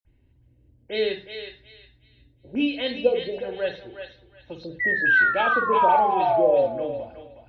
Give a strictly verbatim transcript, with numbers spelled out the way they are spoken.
if he ends up getting arrested for some stupid shit, God forbid, I don't wish jail on nobody.